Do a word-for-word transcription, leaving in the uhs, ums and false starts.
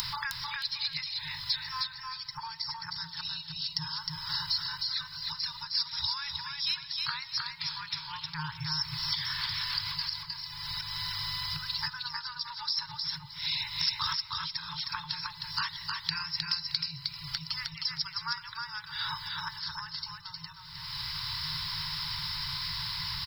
Gemeinde gehören und alle Freunde, die immer wieder